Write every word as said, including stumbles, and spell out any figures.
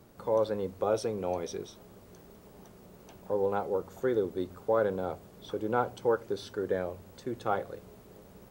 cause any buzzing noises or will not work freely will be quite enough. So do not torque this screw down too tightly.